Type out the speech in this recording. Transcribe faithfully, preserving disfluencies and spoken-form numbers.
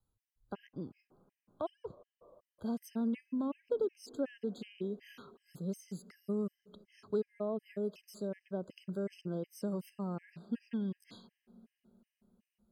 Oh, that's a new marketing strategy. This is good. We're all very concerned about the conversion rate so far.